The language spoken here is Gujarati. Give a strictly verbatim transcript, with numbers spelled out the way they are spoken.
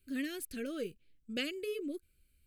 ઘણા સ્થળોએ બેન્ડી મુખ્ય